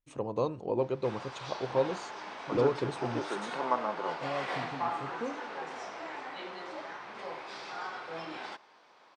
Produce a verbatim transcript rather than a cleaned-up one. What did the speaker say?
في رمضان والله بجد هو ما خدش حقه خالص، اللي هو كان اسمه النكس. اه كنت